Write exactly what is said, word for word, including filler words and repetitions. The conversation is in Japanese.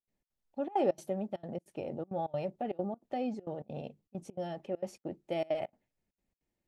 トライはしてみたんですけれども、やっぱり思った以上に道が険しくて、